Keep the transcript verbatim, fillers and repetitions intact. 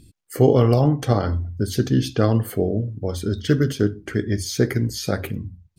For a long time, the city's downfall was attributed to its second sacking.